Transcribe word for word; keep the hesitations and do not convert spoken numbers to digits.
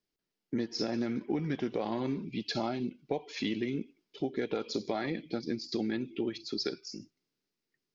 Mit seinem unmittelbaren, vitalen Bop-Feeling trug er dazu bei, das Instrument durchzusetzen.